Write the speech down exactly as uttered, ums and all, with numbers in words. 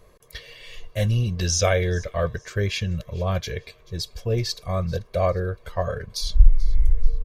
Any desired arbitration logic is placed on the daughter cards.